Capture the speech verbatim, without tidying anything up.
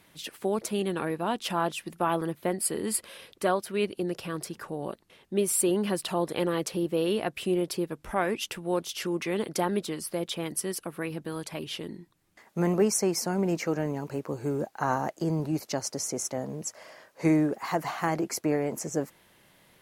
fourteen and over, charged with violent offences, dealt with in the county court. Miz Singh has told N I T V a punitive approach towards children damages their chances of rehabilitation. When we see so many children and young people who are in youth justice systems who have had experiences of